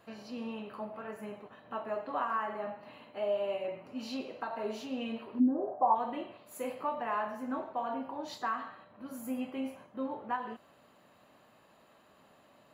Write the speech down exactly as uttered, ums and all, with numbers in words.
higiene, como por exemplo papel toalha, é, papel higiênico, não podem ser cobrados e não podem constar dos itens do, da lista.